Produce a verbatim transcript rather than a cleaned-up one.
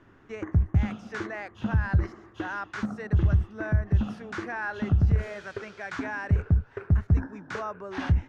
Get action lack polish, the opposite of what's learned in two college years. I think I got it, I think we bubbling.